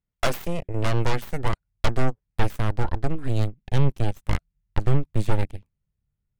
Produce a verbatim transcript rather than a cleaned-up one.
ꯑꯁꯤ ꯅꯝꯕꯔꯁꯤꯗ ꯑꯗꯣ ꯄꯩꯁꯥꯗꯣ ꯑꯗꯨꯝ ꯍꯌꯦꯡ ꯏꯟ ꯀꯦꯁꯇ ꯑꯗꯨꯝ ꯄꯤꯖꯔꯒꯦ꯫